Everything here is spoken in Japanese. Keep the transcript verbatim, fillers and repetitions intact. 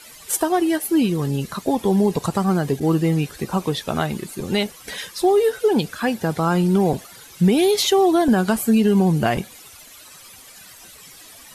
伝わりやすいように書こうと思うとカタカナでゴールデンウィークって書くしかないんですよね。そういう風に書いた場合の名称が長すぎる問題。